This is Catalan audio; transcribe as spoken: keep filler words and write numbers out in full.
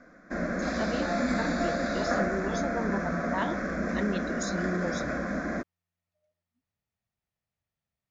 Havia convertit la cel·lulosa del vegetal en nitrocel·lulosa.